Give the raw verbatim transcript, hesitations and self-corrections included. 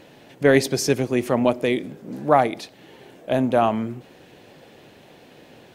very specifically from what they write. And um,